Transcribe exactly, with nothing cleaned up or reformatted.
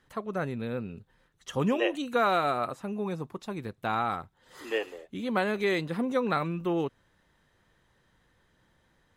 타고 다니는 전용기가 네. 상공에서 포착이 됐다. 네네. 이게 만약에 이제 함경남도